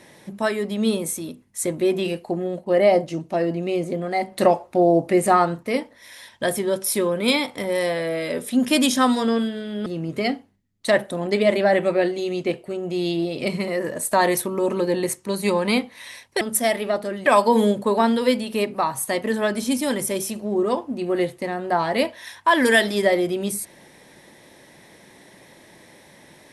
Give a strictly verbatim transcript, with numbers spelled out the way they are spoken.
Un paio di mesi, se vedi che comunque reggi un paio di mesi e non è troppo pesante la situazione, eh, finché diciamo non limite. Certo, non devi arrivare proprio al limite e quindi eh, stare sull'orlo dell'esplosione, però non sei arrivato lì. Però comunque quando vedi che basta, hai preso la decisione, sei sicuro di volertene andare, allora lì dai le dimissioni.